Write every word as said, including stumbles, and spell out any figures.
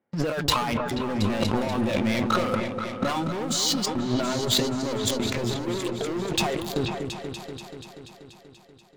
that are tied to an event log that may occur. Now, most systems, and I will say most, because in many older types of